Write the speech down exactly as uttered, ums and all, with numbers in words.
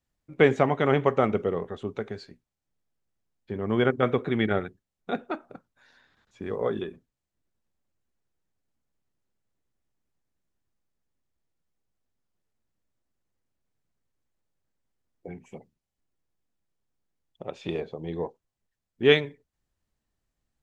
Pensamos que no es importante, pero resulta que sí. Si no, no hubieran tantos criminales. Sí, oye. Exacto. Así es, amigo. Bien,